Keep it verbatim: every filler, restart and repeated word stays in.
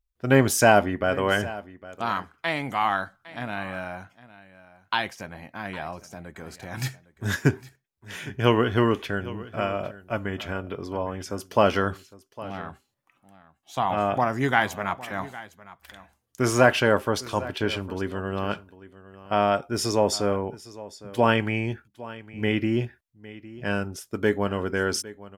The name is Savvy, by the way. Savvy, by the um, way. Angar. And I, uh, and I, uh, I extend a hand. I, yeah, I'll extend a ghost hand. he'll re- he'll return, he'll, he'll uh, return a mage hand as well. And he says, "Pleasure." He says, "Pleasure." So, uh, what have you guys been up to? This is actually our first competition, believe it or not. Uh, this is also, uh, this is also Blimey, Blimey, Matey, Matey, and the big one over there is